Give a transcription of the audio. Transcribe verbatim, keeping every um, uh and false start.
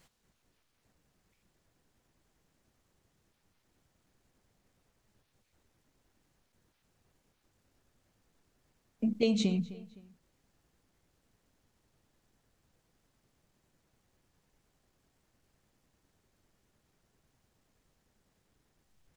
Entendi.